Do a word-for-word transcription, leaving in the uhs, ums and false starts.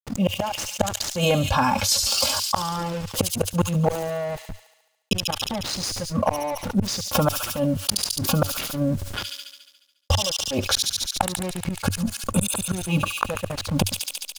you know, that's, that's the impact. I think that we were in a whole system of misinformation, disinformation, politics, and really who could, who could really get those convictions.